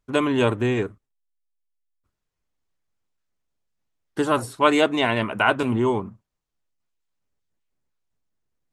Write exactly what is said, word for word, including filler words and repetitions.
ده ملياردير. تسعة اصفار يا ابني، يعني ده عدى المليون.